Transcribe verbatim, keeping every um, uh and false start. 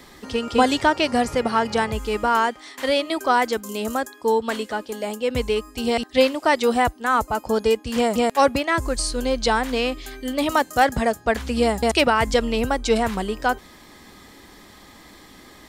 मलिका के घर से भाग जाने के बाद रेणुका जब नेहमत को मलिका के लहंगे में देखती है, रेणुका जो है अपना आपा खो देती है और बिना कुछ सुने जाने नेहमत पर भड़क पड़ती है। इसके बाद जब नेहमत जो है मलिका